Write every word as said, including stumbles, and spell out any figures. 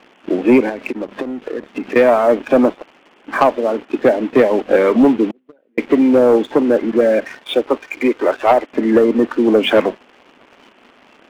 وغيرها كما قلت ارتفاع كما نحافظ على الارتفاع نتاعو منذ مدة، لكن وصلنا إلى شطط كبير الأسعار في الأيامات الأولى من شهر